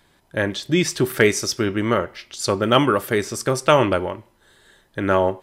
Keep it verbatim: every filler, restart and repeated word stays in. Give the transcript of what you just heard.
And these two faces will be merged, so the number of faces goes down by one. And now